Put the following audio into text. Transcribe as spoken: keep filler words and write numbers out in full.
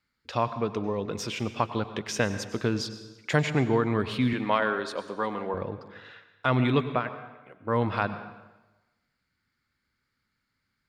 talk about the world in such an apocalyptic sense, because Trenchard and Gordon were huge admirers of the Roman world. And when you look back, Rome had